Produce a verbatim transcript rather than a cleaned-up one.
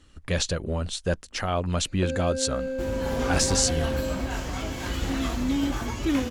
guessed at once that the child must be his godson. Asked to see him.